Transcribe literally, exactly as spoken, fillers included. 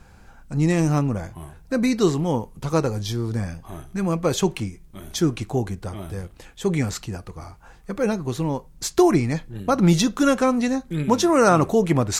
にねんはんぐらい、はい、でビートルズもたかだかじゅうねん、はい、でもやっぱり初期、はい、中期後期ってあって、はい、初期が好きだとかやっぱりなんかこうそのストーリーね、うん、また未熟な感じね、うん、もちろんあの後期まで好